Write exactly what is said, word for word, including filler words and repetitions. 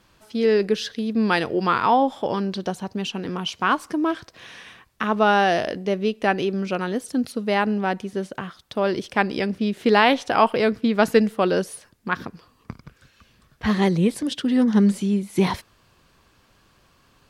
viel geschrieben, meine Oma auch, und das hat mir schon immer Spaß gemacht. Aber der Weg dann eben Journalistin zu werden, war dieses, ach toll, ich kann irgendwie vielleicht auch irgendwie was Sinnvolles machen. Parallel zum Studium haben Sie sehr